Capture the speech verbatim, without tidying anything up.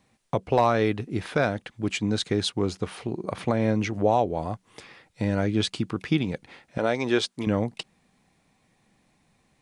applied effect, which in this case was the fl- flange wah-wah, and I just keep repeating it. And I can just, you know,